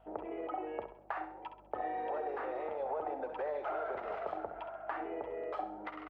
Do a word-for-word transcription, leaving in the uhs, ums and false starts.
One in the hand, one in the bag, loving it.